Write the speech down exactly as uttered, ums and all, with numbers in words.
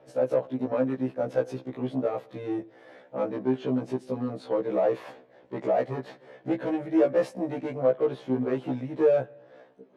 Als auch die Gemeinde, die ich ganz herzlich begrüßen darf, die an den Bildschirmen sitzt und uns heute live begleitet. Wie können wir die am besten in die Gegenwart Gottes führen? Welche Lieder